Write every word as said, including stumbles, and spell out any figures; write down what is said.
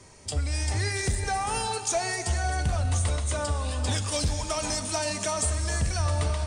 Please don't take your guns to town. Little you not live like a silly clown.